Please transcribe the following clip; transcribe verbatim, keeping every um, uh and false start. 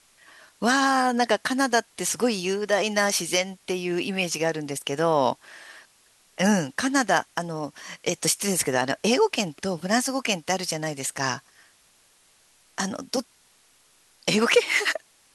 わあ、なんかカナダってすごい雄大な自然っていうイメージがあるんですけど、うん、カナダ、あの、えっと、失礼ですけど、あの、英語圏とフランス語圏ってあるじゃないですか。あの、ど、英語圏